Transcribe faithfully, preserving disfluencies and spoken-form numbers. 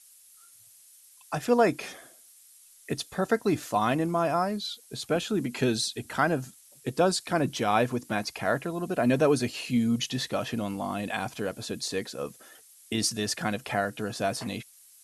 I feel like it's perfectly fine in my eyes, especially because it kind of it does kind of jive with Matt's character a little bit. I know that was a huge discussion online after episode six of is this kind of character assassination